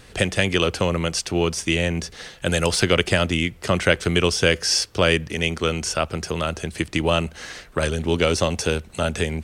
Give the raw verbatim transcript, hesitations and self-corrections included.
Pentangular tournaments towards the end, and then also got a county contract for Middlesex, played in England up until nineteen fifty-one. Ray Lindwall goes on to nineteen